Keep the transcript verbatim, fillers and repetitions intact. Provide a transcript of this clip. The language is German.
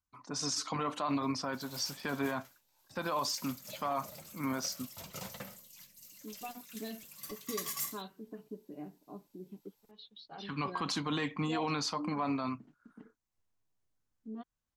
Das ist komplett auf der anderen Seite. Das ist ja der, das ist ja der Osten. Ich war im Westen. Du warst im Westen. Okay, krass. Ich dachte zuerst Osten. Ich habe dich falsch verstanden. Ich habe noch kurz überlegt, nie ohne Socken wandern. Nein,